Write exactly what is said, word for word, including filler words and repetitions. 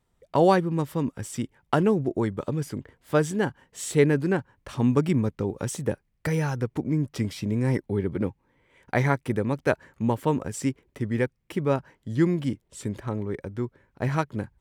ꯑꯋꯥꯏꯕ ꯃꯐꯝ ꯑꯁꯤ ꯑꯅꯧꯕ ꯑꯣꯏꯕ ꯑꯃꯁꯨꯡ ꯐꯖꯅ ꯁꯦꯟꯅꯗꯨꯅ ꯊꯝꯕꯒꯤ ꯃꯇꯧ ꯑꯁꯤꯗ ꯀꯌꯥꯗ ꯄꯨꯛꯅꯤꯡ ꯆꯤꯡꯁꯤꯟꯅꯤꯡꯉꯥꯏ ꯑꯣꯏꯔꯕꯅꯣ! ꯑꯩꯍꯥꯛꯀꯤꯗꯃꯛꯇ ꯃꯐꯝ ꯑꯁꯤ ꯊꯤꯕꯤꯔꯛꯈꯤꯕ ꯌꯨꯝꯒꯤ ꯁꯤꯟꯊꯥꯡꯂꯣꯏ ꯑꯗꯨ ꯑꯩꯍꯥꯛꯅ